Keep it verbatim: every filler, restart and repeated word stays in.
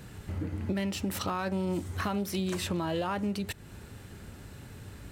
Menschen fragen, haben sie schon mal Ladendiebstahl